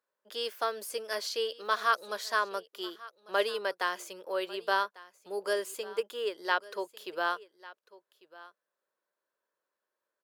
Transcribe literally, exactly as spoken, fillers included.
ꯒꯤ ꯐꯝꯁꯤꯡ ꯑꯁꯤ ꯃꯍꯥꯛ ꯃꯁꯥꯃꯛꯀꯤ ꯃꯔꯤ ꯃꯇꯥꯁꯤꯡ ꯑꯣꯏꯔꯤꯕ ꯃꯨꯘꯜꯁꯤꯡꯗꯒꯤ ꯂꯥꯞꯊꯣꯛꯈꯤꯕ